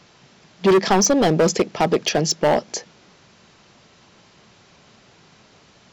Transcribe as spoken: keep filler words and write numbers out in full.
Do the council members take public transport?